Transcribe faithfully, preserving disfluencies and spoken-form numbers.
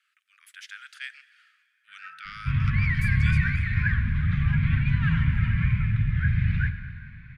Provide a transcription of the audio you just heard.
und auf der Stelle treten. Und da... Äh